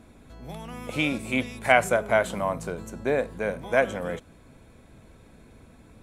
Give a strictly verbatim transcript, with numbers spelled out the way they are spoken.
he he passed that passion on to, to the, the, that generation.